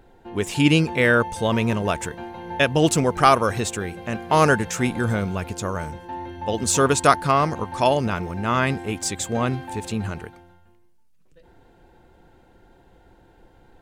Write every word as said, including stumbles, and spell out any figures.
with heating, air, plumbing, and electric. At Bolton, we're proud of our history and honored to treat your home like it's our own. Bolton Service dot com or call nine one nine, eight six one, fifteen hundred.